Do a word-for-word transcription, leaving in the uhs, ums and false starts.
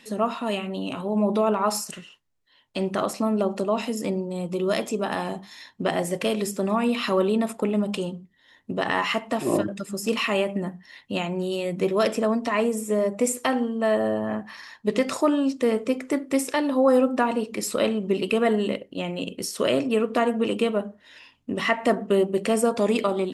بصراحة يعني هو موضوع العصر. انت اصلا لو تلاحظ ان دلوقتي بقى بقى الذكاء الاصطناعي حوالينا في كل مكان، بقى حتى في اه. تفاصيل حياتنا. يعني دلوقتي لو انت عايز تسأل، آه، بتدخل ت- تكتب تسأل، هو يرد عليك السؤال بالإجابة، ال- يعني السؤال يرد عليك بالإجابة، حتى ب- بكذا طريقة